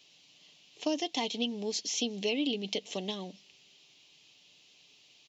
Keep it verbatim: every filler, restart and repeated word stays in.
Further tightening moves seem very limited for now.